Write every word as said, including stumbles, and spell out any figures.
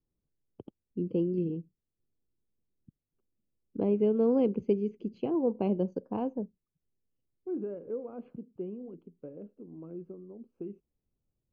Entendi. Mas eu não lembro. Você disse que tinha algum perto da sua casa? Pois é, eu acho que tem um aqui perto, mas eu não sei